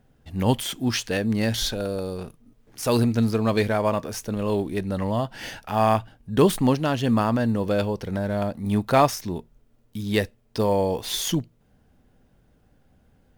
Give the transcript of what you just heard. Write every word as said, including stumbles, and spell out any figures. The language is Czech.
Noc už téměř, Southampton zrovna vyhrává nad Aston Villou jedna nula a dost možná, že máme nového trenéra Newcastle. Je to super.